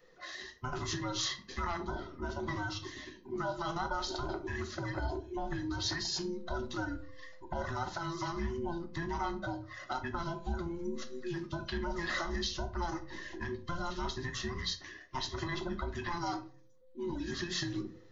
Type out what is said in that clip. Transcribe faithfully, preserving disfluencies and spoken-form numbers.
Menos pronto, mais ou menos, nada na basta, e fuego, moviendo sin control, por la falda del monte blanco, avivado por un viento que no deja de soplar en todas las direcciones. La situación es muy complicada, muy difícil.